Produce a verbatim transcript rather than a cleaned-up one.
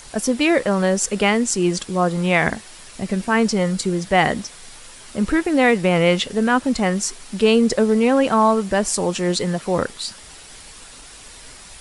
A severe illness again seized Laudonnière, and confined him to his bed. Improving their advantage, the malcontents gained over nearly all the best soldiers in the fort.